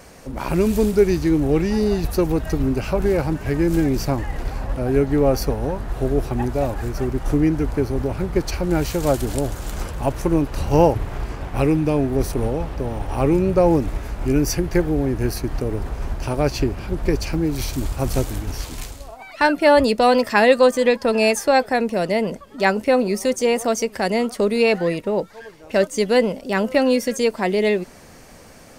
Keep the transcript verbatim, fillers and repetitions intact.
많은 분들이 지금 어린이집서부터 이제 하루에 한 백여 명 이상 여기 와서 보고 갑니다. 그래서 우리 구민들께서도 함께 참여하셔가지고 앞으로는 더 아름다운 곳으로 또 아름다운 이런 생태공원이 될 수 있도록 다 같이 함께 참여해 주시면 감사드리겠습니다. 한편 이번 가을 거지를 통해 수확한 벼는 양평 유수지에 서식하는 조류의 모이로 볏짚은 양평 유수지 관리를